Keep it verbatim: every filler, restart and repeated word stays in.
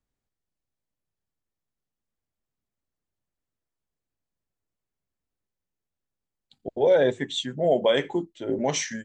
Ouais, effectivement. Bah écoute, euh, moi je suis